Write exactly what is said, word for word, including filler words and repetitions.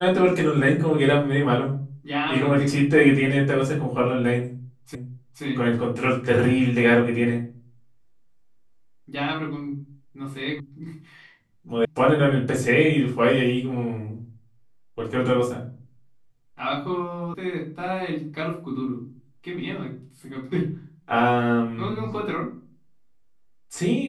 porque en online como que era medio malo. Ya, Y como el pero chiste que tiene esta cosa es como jugarlo online, sí. con el control terrible, caro que tiene. Ya, pero con, no sé. Como de ponerlo en el P C y jugáis ahí como cualquier otra cosa. Abajo está el Call of Cthulhu. Qué miedo ese capítulo. ¿No? ¿No es un Am, juego de terror? sí,